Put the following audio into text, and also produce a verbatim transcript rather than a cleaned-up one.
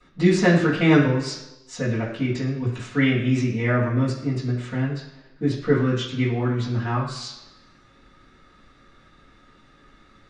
"Do send for candles," said Rakitin, with the free and easy air of a most intimate friend who is privileged to give orders in the house.